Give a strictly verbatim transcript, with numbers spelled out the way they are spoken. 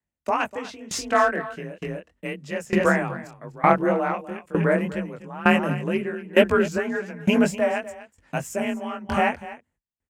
Fly Fishing Starter Kit at Jesse Brown's, a rod reel outfit for Redington with line and leader, nippers, zingers, and hemostats, a San Juan pack,